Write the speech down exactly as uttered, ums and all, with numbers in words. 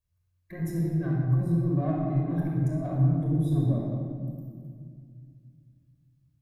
Caterina Kozlova et Markéta Abondonzova.